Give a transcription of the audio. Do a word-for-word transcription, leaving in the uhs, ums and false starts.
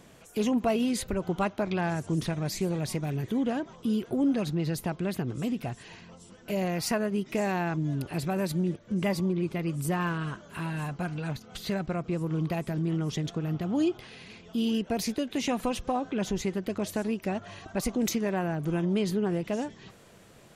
És un país preocupat per la conservació de la seva natura i un dels més estables d'Amèrica. Eh, S'ha de dir que es va desmi desmilitaritzar eh, per la seva pròpia voluntat el mil nou-cents quaranta-vuit i, per si tot això fos poc, la societat de Costa Rica va ser considerada durant més d'una dècada